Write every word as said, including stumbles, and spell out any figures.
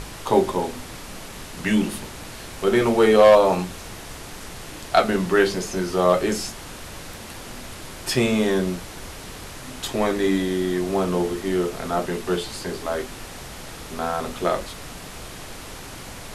Coco. Beautiful. But anyway, um, I've been breasting since uh, it's ten twenty-one over here, and I've been breasting since like nine o'clock.